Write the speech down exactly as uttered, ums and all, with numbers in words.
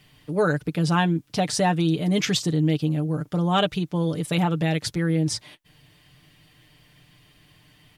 work because I'm tech savvy and interested in making it work. But a lot of people, if they have a bad experience,